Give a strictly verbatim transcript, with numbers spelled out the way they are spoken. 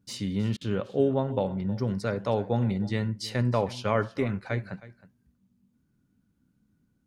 起因是欧汪堡民众在道光年间迁到十二店开垦。